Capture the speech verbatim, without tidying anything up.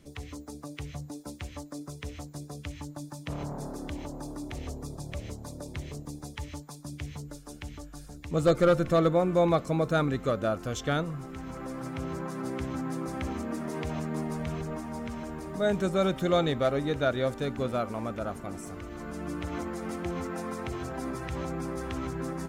مذاکرات طالبان با مقامات امریکا در تاشکند. و انتظار طولانی برای دریافت گذرنامه در افغانستان.